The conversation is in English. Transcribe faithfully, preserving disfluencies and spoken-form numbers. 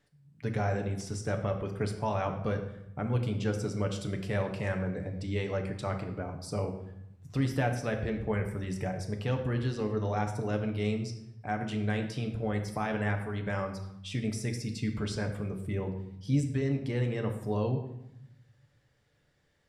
the guy that needs to step up with Chris Paul out, but I'm looking just as much to Mikal, Cam, and, and D A like you're talking about. So three stats that I pinpointed for these guys. Mikal Bridges over the last eleven games, averaging nineteen points, five and a half rebounds, shooting sixty-two percent from the field. He's been getting in a flow.